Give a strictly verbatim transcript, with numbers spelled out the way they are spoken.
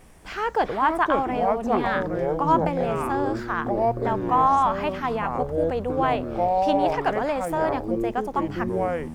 ถ้าเกิดว่าจะเอาเร็วเนี่ยก็เป็นเลเซอร์ค่ะแล้วก็ให้ทายาควบคู่ไปด้วยทีนี้ถ้าเกิดว่าเลเซอร์เนี่ยคุณเจก็จะต้องพัก